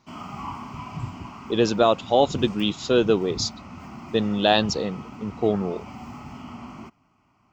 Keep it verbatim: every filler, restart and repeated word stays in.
It is about half a degree further west than Land's End in Cornwall.